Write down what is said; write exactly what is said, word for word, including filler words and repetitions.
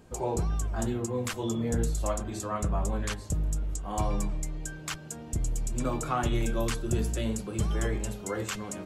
Quote, I need a room full of mirrors so I can be surrounded by winners. Um, you know, Kanye goes through his things, but he's very inspirational and